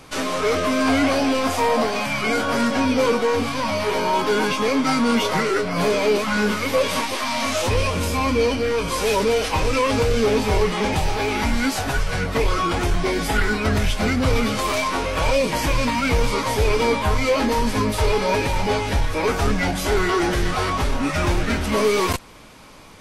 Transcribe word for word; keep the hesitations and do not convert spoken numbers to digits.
Düşman demiştin haline bak. Ah sana bak sana arada yazarım. İsmini kalbimden silmiştin oysa. Ah sana yazık sana kıyamazdım sana ama farkın yok sevdim. Yürüyor bitmez.